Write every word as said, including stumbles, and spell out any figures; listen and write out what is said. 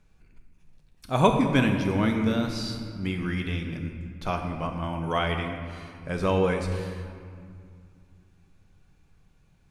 I hope you've been enjoying this, me reading and talking about my own writing, as always.